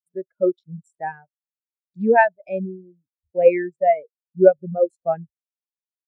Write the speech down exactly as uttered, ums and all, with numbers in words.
the coaching staff. Do you have any players that you have the most fun